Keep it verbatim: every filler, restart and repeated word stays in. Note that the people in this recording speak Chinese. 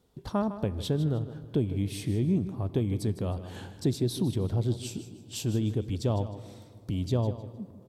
它本身呢，对于学运啊，对于这个这些诉求，它是持持的一个比较比较